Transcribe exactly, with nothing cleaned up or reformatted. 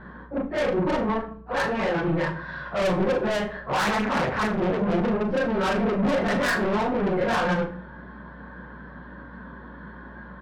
thực tế cũng không thôi. Các bạn nghe là gì nhỉ? Ờ, ví dụ đây có ai đang hỏi thăm ví dụ mình mình trước mình nói bệnh viện chẳng hạn đúng không, thì mình sẽ bảo là